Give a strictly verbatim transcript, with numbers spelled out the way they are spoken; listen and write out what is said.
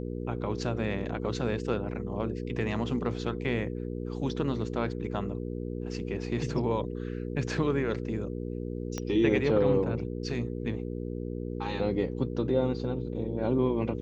a causa de, a causa de esto de las renovables. Y teníamos un profesor que justo nos lo estaba explicando. Así que sí, estuvo, estuvo divertido. Sí, te quería hecho... preguntar. Sí, dime. Ah, no, que justo te iba a mencionar eh, algo con